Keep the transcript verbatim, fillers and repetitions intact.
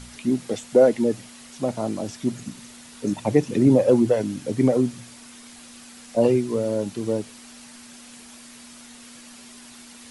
كيوب بس ده اجنبي، سمعت عن ايس كيوب. الحاجات القديمه قوي بقى، القديمه قوي. ايوه انتوا بقى